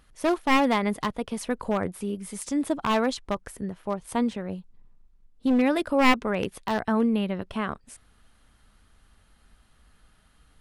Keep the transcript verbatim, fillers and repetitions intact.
So far then as Ethicus records the existence of Irish books in the fourth century, he merely corroborates our own native accounts.